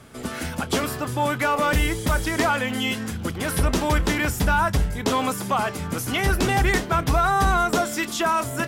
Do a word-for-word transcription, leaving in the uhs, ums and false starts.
О чем с тобой говорить, потеряли нить. Быть не с собой, перестать и дома спать. Нас не измерить на глаза сейчас.